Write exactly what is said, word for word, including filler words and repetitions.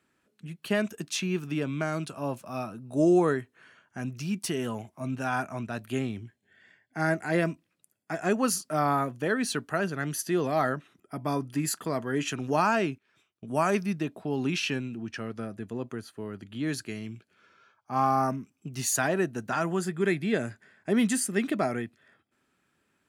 you can't achieve the amount of uh, gore and detail on that on that game. And I am I, I was uh, very surprised, and I'm still are, about this collaboration. Why why did the Coalition, which are the developers for the Gears game, um, decided that that was a good idea? I mean, just think about it.